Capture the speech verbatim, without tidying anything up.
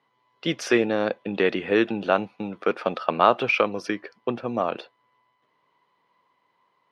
Die Szene, in der die Helden landen, wird von dramatischer Musik untermalt.